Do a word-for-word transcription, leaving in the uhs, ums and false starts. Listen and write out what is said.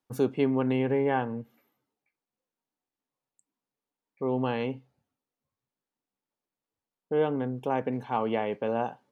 หนังสือพิมพ์วันนี้หรือยังรู้ไหมเรื่องนั้นกลายเป็นข่าวใหญ่ไปละ